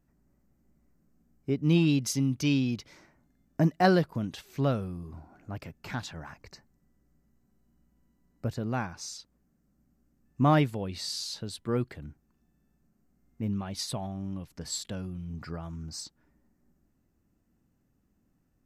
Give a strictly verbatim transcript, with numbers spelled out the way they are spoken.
It needs, indeed, an eloquent flow like a cataract. But alas, my voice has broken in my song of the stone drums.